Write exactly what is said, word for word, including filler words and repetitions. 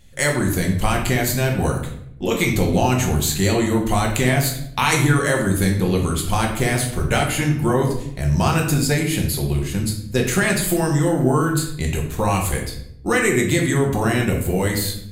Everything Podcast Network. Looking to launch or scale your podcast? I Hear Everything delivers podcast production, growth, and monetization solutions that transform your words into profit. Ready to give your brand a voice?